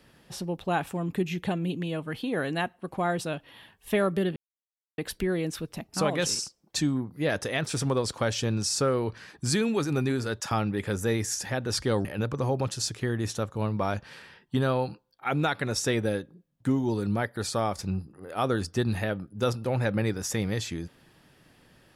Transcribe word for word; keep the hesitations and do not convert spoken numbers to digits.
platform, could you come meet me over here? And that requires a fair bit of experience with technology. So I guess to, yeah, to answer some of those questions. So Zoom was in the news a ton because they had to scale, end up with a whole bunch of security stuff going by. You know, I'm not going to say that Google and Microsoft and others didn't have, doesn't, don't have many of the same issues.